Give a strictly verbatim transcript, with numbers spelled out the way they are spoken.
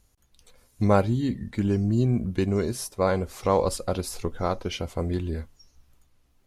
Marie Guillemine Benoist war eine Frau aus aristokratischer Familie.